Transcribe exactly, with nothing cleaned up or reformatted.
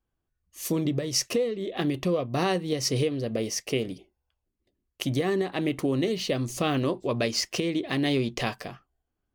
Fundi baiskeli ametoa baadhi ya sehemu za baiskeli. Kijana ametuonesha mfano wa baiskeli anayoitaka.